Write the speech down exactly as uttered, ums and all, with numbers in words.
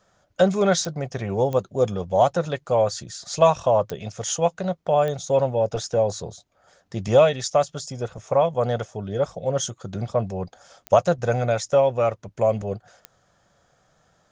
Inwoners sit met riool wat oorloop, waterlekkasies, slaggate en verswakkende paaie en stormwaterstelsels. Die D A het die stadsbestuurder gevra wanneer 'n volledige ondersoek gedoen gaan word, watter dringende herstelwerk beplan word